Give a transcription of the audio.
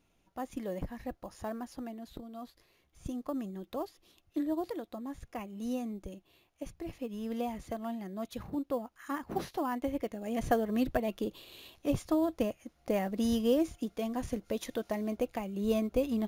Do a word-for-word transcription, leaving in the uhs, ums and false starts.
y lo dejas reposar más o menos unos cinco minutos y luego te lo tomas caliente. Es preferible hacerlo en la noche junto a, justo antes de que te vayas a dormir para que esto te, te abrigues y tengas el pecho totalmente caliente y no